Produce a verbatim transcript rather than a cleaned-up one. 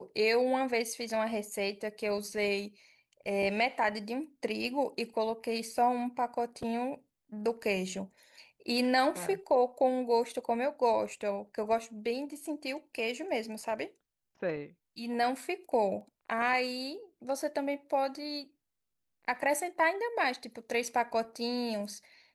Eu uma vez fiz uma receita que eu usei eh, metade de um trigo e coloquei só um pacotinho do queijo. E não Ah, ficou com o gosto como eu gosto, eu- que eu gosto bem de sentir o queijo mesmo, sabe? sei. E não ficou. Aí você também pode acrescentar ainda mais, tipo três pacotinhos.